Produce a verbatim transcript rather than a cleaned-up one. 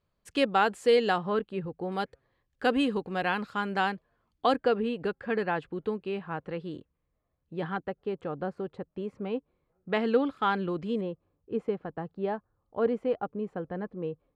اس کے بعد سے لاہور کی حکومت کبھی حکمران خاندان اور کبھی گکھڑ راجپوتوں کے ہاتھ رہی یہاں تک کہ چودہ سو چھتیس میں بہلول خان لودھی نے اسے فتح کیا اور اسے اپنی سلطنت میں